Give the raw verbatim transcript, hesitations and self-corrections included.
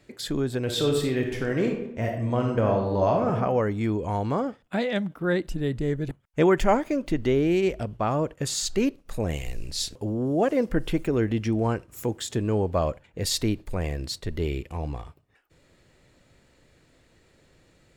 who is an associate attorney at Mundahl Law. How are you, Alma? I am great today, David. And we're talking today about estate plans. What in particular did you want folks to know about estate plans today, Alma?